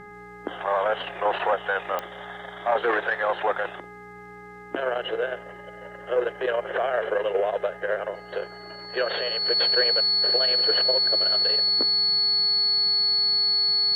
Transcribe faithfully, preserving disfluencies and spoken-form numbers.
Oh, that's no sweat then. Uh, how's everything else looking? Yeah, roger that. Other than being on fire for a little while back there, I don't, uh, you don't see any big stream of flames or smoke coming out, do you?